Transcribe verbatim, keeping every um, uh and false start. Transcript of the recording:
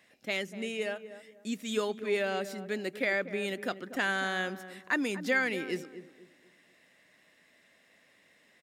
Tanzania, Ethiopia. She's been to the Caribbean a couple of times. I mean, Journey is